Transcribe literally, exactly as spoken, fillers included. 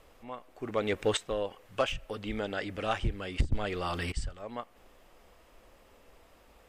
Kurban je postao baš od imena Ibrahima i Ismaila alejselama.